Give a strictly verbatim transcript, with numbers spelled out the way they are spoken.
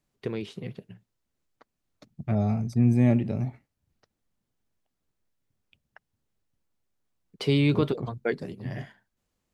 でもいいしね、みたいな。ああ、全然ありだね。っていうことをそっか。考えたりね。